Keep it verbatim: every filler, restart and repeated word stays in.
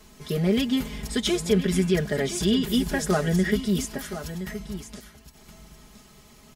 Кинолиги с участием президента России и прославленных хоккеистов.